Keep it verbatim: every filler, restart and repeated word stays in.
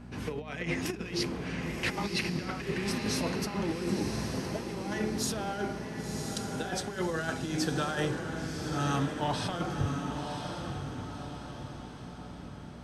The way these companies conduct their business, like it's unbelievable. Anyway, so that's where we're at here today. Um, I hope